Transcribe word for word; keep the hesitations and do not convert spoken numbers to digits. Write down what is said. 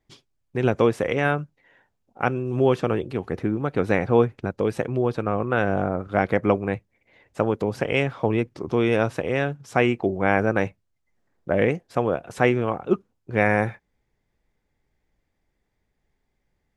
nên là tôi sẽ ăn mua cho nó những kiểu cái thứ mà kiểu rẻ thôi, là tôi sẽ mua cho nó là gà kẹp lồng này, xong rồi tôi sẽ hầu như tôi tôi, ờ, sẽ xay củ gà ra này, đấy xong rồi xay nó ức gà.